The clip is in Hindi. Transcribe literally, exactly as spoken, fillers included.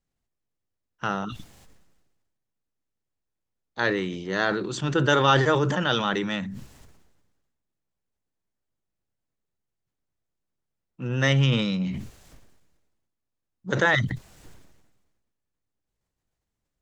हाँ। अरे यार, उसमें तो दरवाजा होता है ना अलमारी में। नहीं। बताएं।